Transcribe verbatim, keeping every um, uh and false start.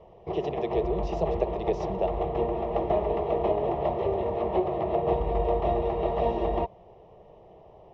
기자님들께도 시선 부탁드리겠습니다.